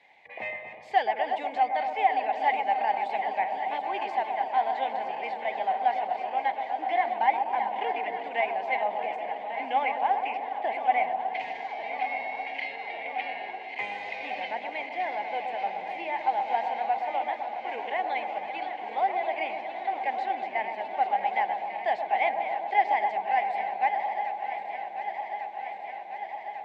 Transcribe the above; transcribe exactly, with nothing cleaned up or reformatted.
Celebren junts el tercer aniversari de Ràdio Sant Cugat. Avui dissabte, a les onze del vespre i a la plaça Barcelona, gran ball amb Rudi Ventura i la seva orquestra. No hi faltis, t'esperem. I demà diumenge, a les dotze del migdia, a la plaça de Barcelona, programa infantil L'Olla de Greix, amb cançons i danses per la mainada. T'esperem. Tres anys amb Ràdio Sant Cugat